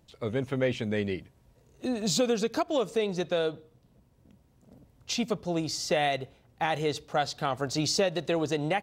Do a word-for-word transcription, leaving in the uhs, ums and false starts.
of information they need. So there's a couple of things that the chief of police said at his press conference. He said that there was a next